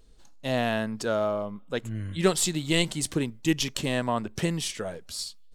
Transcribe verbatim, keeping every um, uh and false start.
And um, like mm. you don't see the Yankees putting Digicam on the pinstripes.